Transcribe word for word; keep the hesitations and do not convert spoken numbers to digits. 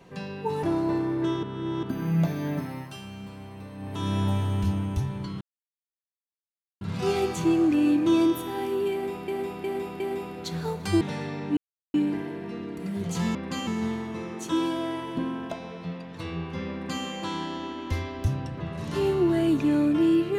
眼睛里面再也找不越的境界，因为有你。